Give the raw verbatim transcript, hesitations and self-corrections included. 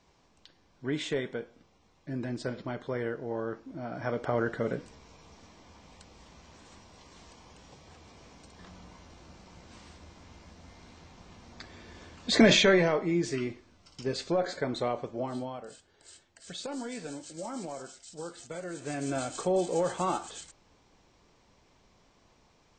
reshape it, and then send it to my plater or uh, have it powder coated. Just going to show you how easy this flux comes off with warm water. For some reason, warm water works better than uh, cold or hot.